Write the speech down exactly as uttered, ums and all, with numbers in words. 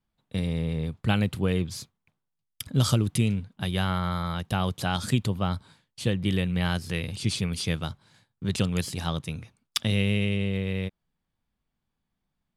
פלנט ווייבס לחלוטין הייתה ההוצאה הכי טובה של דילן מאז שישים ושבע וג'ון וסלי הרטינג.